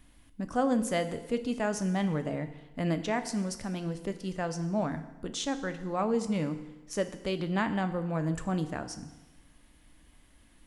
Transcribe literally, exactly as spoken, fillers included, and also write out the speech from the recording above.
McClellan said that fifty thousand men were there, and that Jackson was coming with fifty thousand more, but Shepard, who always knew, said that they did not number more than twenty thousand.